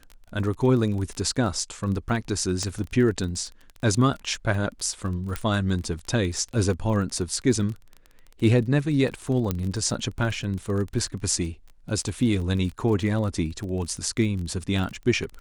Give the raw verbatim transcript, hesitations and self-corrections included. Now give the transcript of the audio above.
and recoiling with disgust from the practices of the Puritans, as much, perhaps, from refinement of taste as abhorrence of schism, he had never yet fallen into such a passion for episcopacy as to feel any cordiality towards the schemes of the Archbishop,